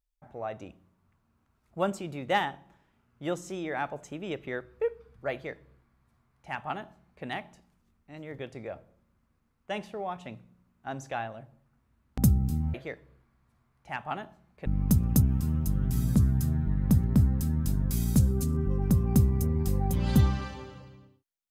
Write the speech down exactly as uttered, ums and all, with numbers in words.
Apple I D. Once you do that, you'll see your Apple T V appear boop, right here. Tap on it, connect, and you're good to go. Thanks for watching. I'm Skylar. Right here. Tap on it.